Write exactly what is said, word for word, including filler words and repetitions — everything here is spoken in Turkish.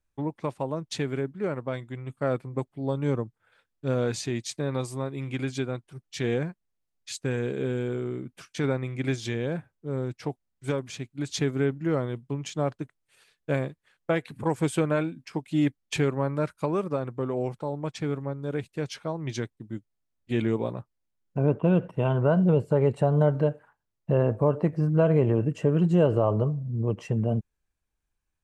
Bulukla falan çevirebiliyor. Yani ben günlük hayatımda kullanıyorum e, şey için, en azından İngilizceden Türkçe'ye, işte e, Türkçeden İngilizce'ye e, çok güzel bir şekilde çevirebiliyor. Yani bunun için artık, yani belki profesyonel çok iyi çevirmenler kalır da hani böyle ortalama çevirmenlere ihtiyaç kalmayacak gibi geliyor bana. Evet, evet, yani ben de mesela geçenlerde e, Portekizliler geliyordu. Çeviri cihazı aldım bu Çin'den.